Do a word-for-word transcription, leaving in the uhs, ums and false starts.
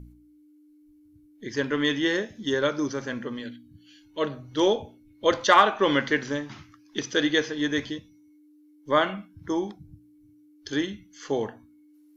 एक सेंट्रोमियर ये है, ये रहा दूसरा सेंट्रोमियर, और दो और चार क्रोमेटिड्स हैं इस तरीके से। ये देखिए वन टू थ्री फोर,